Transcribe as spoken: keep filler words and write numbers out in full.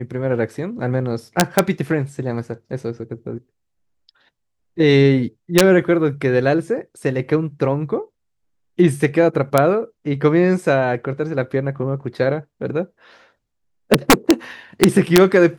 mi primera reacción, al menos. Ah, Happy Tree Friends se llama esa. Eso, eso que estás diciendo. Eh, yo me recuerdo que del alce se le cae un tronco y se queda atrapado y comienza a cortarse la pierna con una cuchara, ¿verdad? Y se equivoca de